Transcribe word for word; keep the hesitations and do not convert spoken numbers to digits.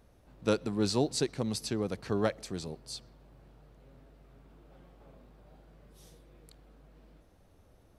that the results it comes to are the correct results.